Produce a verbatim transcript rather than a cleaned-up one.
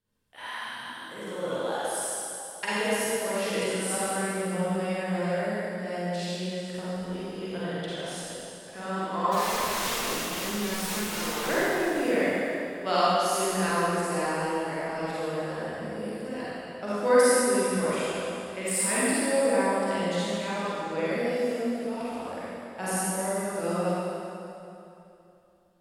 It's a little less. I guess Portia isn't suffering one way or another, then she is completely uninterested. Come on, very weird. Well, soon Alex's dad and Grandpa Joe and Ellen made a plan. Of course, including Portia. It's time to go around and check out where they filmed The Godfather. As for Morgana,